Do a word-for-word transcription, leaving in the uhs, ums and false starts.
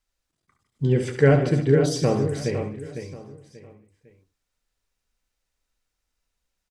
You've got to do something.